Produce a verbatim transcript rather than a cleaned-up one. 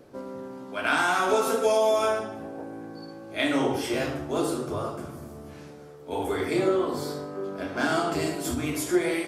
When I was a boy and old Shep was a pup, over hills and mountains we'd stray.